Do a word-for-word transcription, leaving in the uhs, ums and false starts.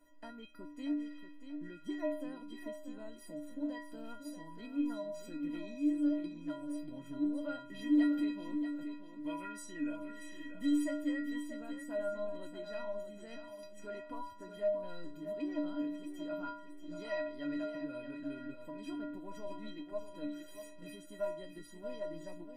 À mes côtés, le directeur du festival, son fondateur, son éminence grise, éminence, bonjour, Julien Perrault. Bonjour Lucille. dix-septième festival Salamandre déjà, on se disait, parce que les portes viennent d'ouvrir, hein, le festival. Enfin, hier, il y avait la, le, le, le premier jour, mais pour aujourd'hui, les portes du festival viennent de s'ouvrir, il y a déjà beaucoup